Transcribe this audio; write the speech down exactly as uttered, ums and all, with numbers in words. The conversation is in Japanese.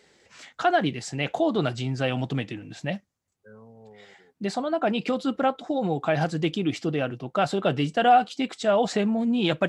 かなりですね、高度な人材を求めているんですね。で、その中に共通プラットフォームを開発できる人であるとか、それからデジタルアーキテクチャを専門にやっぱり